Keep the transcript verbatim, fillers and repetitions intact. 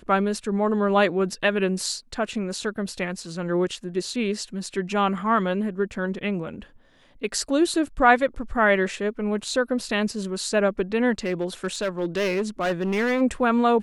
by Mister Mortimer Lightwood's evidence touching the circumstances under which the deceased, Mister John Harmon, had returned to England. Exclusive private proprietorship in which circumstances was set up at dinner tables for several days by Veneering, Twemlow,